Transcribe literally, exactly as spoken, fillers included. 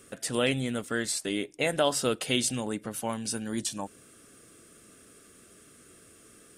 at Tulane University and also occasionally performs in regional